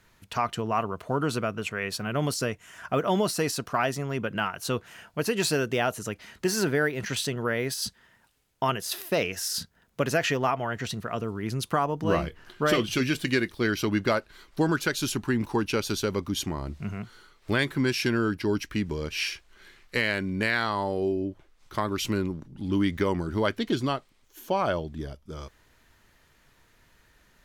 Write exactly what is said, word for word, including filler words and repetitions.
talked to a lot of reporters about this race, and I'd almost say, I would almost say surprisingly, but not. So what I just said at the outset is like, this is a very interesting race on its face, but it's actually a lot more interesting for other reasons, probably. Right. Right. So, so just to get it clear, so we've got former Texas Supreme Court Justice Eva Guzman, mm-hmm. Land Commissioner George P. Bush, and now Congressman Louis Gohmert, who I think is not filed yet, though.